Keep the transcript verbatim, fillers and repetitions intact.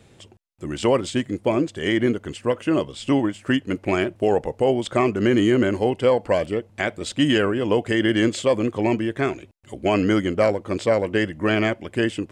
The resort is seeking funds to aid in the construction of a sewage treatment plant for a proposed condominium and hotel project at the ski area located in southern Columbia County. A one million dollars consolidated grant application